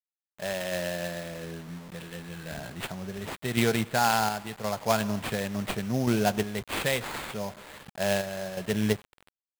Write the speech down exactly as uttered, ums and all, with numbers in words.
eh, delle, delle, diciamo, dell'esteriorità dietro la quale non c'è, non c'è nulla, dell'eccesso, eh, delle